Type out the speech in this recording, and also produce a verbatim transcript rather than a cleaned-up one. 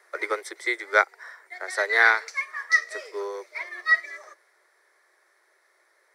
dikonsumsi juga rasanya cukup